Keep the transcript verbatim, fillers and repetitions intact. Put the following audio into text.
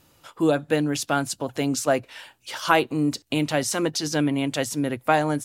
who have been responsible, things like heightened anti-Semitism and anti-Semitic violence,